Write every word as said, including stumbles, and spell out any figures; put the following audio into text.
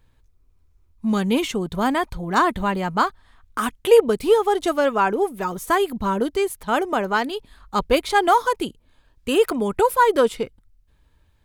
મને શોધવાના થોડા અઠવાડિયામાં આટલી બધી અવરજવરવાળું વ્યાવસાયિક ભાડુતી સ્થળ મળવાની અપેક્ષા નહોતી તે એક મોટો ફાયદો છે.